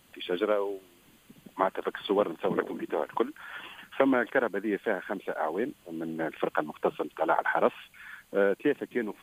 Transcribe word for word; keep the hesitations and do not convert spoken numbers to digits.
في شجرة ومع تفك الصور نتصور فيديوهات الكل. فما الكرهبة هذه فيها خمسة أعوان من الفرقة المختصة لطلاع الحرس، ثلاثة كانوا